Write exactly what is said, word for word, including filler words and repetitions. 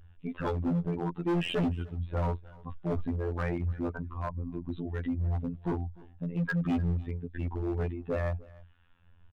He told them they ought to be ashamed of themselves for forcing their way into a compartment that was already more than full, and inconveniencing the people already there.